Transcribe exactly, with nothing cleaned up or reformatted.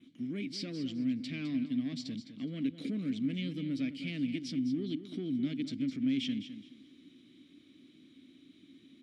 great sellers were in town in Austin. I wanted to corner as many of them as I can and get some really cool nuggets of information.